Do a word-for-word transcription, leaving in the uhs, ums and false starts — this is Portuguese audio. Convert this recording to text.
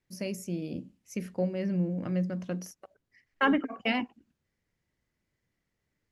Não sei se, se ficou mesmo a mesma tradução. Sabe qual que é?